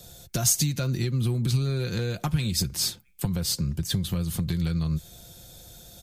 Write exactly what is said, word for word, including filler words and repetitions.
dass die dann eben so ein bisschen äh, abhängig sind vom Westen, beziehungsweise von den Ländern.